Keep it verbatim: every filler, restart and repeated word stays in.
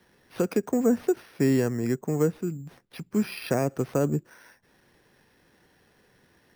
Só que é conversa feia, amiga. Conversa, tipo, chata, sabe?